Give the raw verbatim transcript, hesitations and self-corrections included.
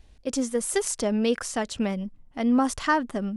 It is the system makes such men and must have them.